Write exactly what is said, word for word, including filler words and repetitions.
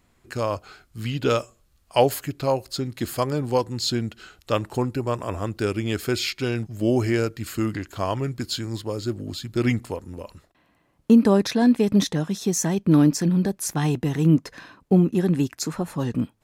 wieder aufgetaucht sind, gefangen worden sind, dann konnte man anhand der Ringe feststellen, woher die Vögel kamen bzw. wo sie beringt worden waren. In Deutschland werden Störche seit neunzehnhundertzwei beringt, um ihren Weg zu verfolgen.